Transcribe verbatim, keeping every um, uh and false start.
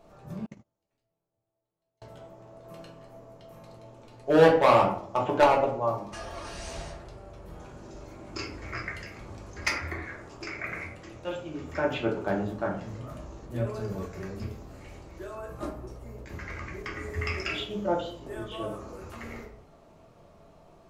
Opa, I forgot the one. Подожди, не заканчивай, пока не заканчивай. Я в целом открыл. Начни про все.